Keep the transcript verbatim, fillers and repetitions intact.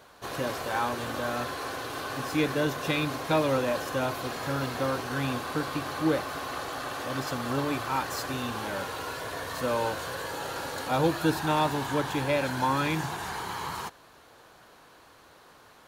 test out, and uh, you can see it does change the color of that stuff. It's turning dark green pretty quick. That is some really hot steam there. So I hope this nozzle is what you had in mind.